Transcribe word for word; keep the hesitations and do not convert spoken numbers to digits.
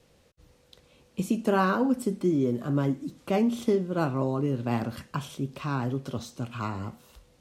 Es i draw at y dyn a mae ugain llyfr ar ôl i'r ferch allu cael dros yr haf.